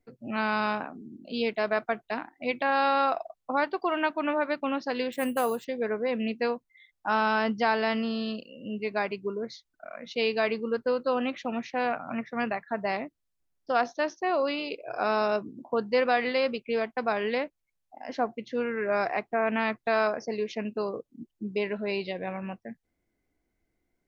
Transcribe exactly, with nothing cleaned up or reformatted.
আহ ইয়েটা ব্যাপারটা, এটা হয়তো কোনো না কোনো ভাবে কোনো সলিউশন তো অবশ্যই বেরোবে। এমনিতেও আহ জ্বালানি যে গাড়িগুলো, আহ, সেই গাড়িগুলোতেও তো অনেক সমস্যা অনেক সময় দেখা দেয়। তো আস্তে আস্তে ওই আহ খদ্দের বাড়লে, বিক্রি বাট্টা বাড়লে আহ, সবকিছুর আহ, একটা না একটা সলিউশন তো বের হয়েই যাবে আমার মতে।